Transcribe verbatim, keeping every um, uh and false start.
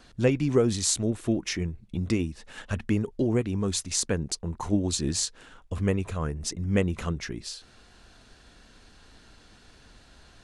Lady Rose's small fortune, indeed, had been already mostly spent on causes of many kinds in many countries.